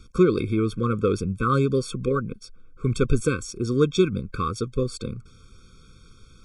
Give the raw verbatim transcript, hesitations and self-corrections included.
Clearly, he was one of those invaluable subordinates whom to possess is a legitimate cause of boasting.